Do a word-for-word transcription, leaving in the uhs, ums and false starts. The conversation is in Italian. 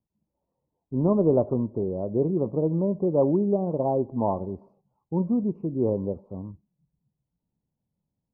Il nome della contea deriva probabilmente da William Wright Morris, un giudice di Henderson.